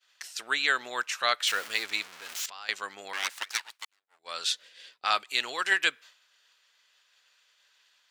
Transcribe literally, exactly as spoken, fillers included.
three or more trucks, or it may have even been five or more, I forget what the number was, um, in order to